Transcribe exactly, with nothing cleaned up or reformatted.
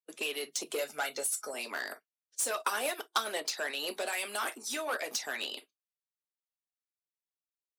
obligated to give my disclaimer. So I am an attorney, but I am not your attorney.